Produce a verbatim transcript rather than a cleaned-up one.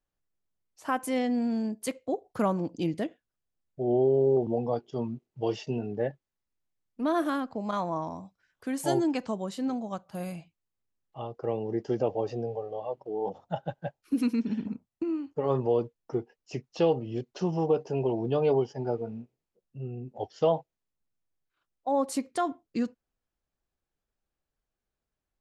사진 찍고 그런 일들? 오, 뭔가 좀 멋있는데? 마하, 고마워. 글 어, 쓰는 게 더 멋있는 것 같아. 아, 그럼 우리 둘 다 멋있는 걸로 하고. 그럼 뭐, 그, 직접 유튜브 같은 걸 운영해 볼 생각은, 음, 없어? 어, 직접